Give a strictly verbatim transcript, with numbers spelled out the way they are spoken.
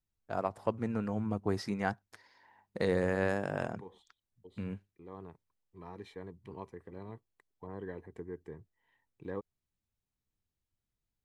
على اعتقاد منه ان هم كويسين يعني. آه... بص بص، مم. لو انا، معلش يعني بدون قطع كلامك، وهنرجع للحته دي تاني. لو